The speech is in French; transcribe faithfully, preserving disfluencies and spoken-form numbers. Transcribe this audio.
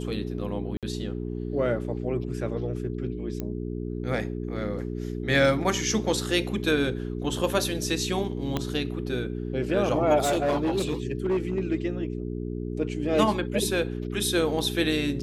soit il était dans l'embrouille aussi. Hein. Ouais, enfin pour le coup, ça a vraiment fait peu de bruit ça. Ouais, ouais, ouais. Mais euh, moi, je suis chaud qu'on se réécoute, euh, qu'on se refasse une session où on se réécoute euh, viens, genre moi, morceau à, à par morceau. J'ai tous les vinyles de Kendrick. Toi, tu viens. Non, mais plus, euh, plus euh, on se fait les